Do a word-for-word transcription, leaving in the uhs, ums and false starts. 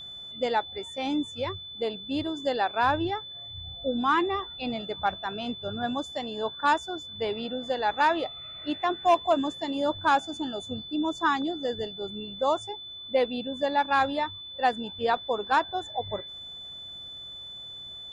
de la presencia del virus de la rabia humana en el departamento. No hemos tenido casos de virus de la rabia y tampoco hemos tenido casos en los últimos años, desde el dos mil doce, de virus de la rabia transmitida por gatos o por